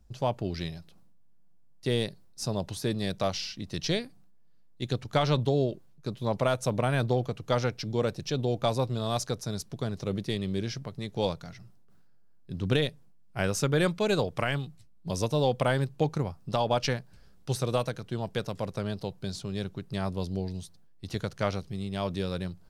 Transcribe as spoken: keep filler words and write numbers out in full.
Това е положението. Те са на последния етаж и тече и като кажат долу, като направят събрание долу, като кажат, че горе тече, долу казват ми на нас, като са не спукани тръбите и не мирише, пък ние какво да кажем. И добре, айде да съберем пари, да оправим мазата, да оправим и покрива. Да, обаче по средата, като има пет апартамента от пенсионери, които нямат възможност и те като кажат ми, ние няма да я дадем